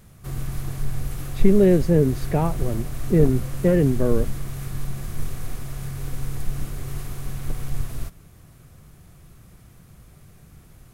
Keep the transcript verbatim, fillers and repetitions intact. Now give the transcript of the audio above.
She lives in Scotland, in Edinburgh.